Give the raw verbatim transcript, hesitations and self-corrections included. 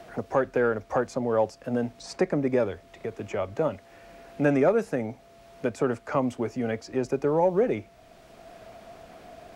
and a part there and a part somewhere else, and then stick them together to get the job done. And then the other thing that sort of comes with Unix is that there are already